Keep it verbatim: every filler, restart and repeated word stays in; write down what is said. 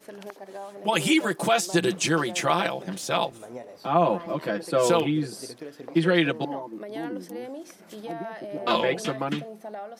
Well, he requested a jury trial himself. Oh, okay. So, so he's he's ready to blow, uh, make some money.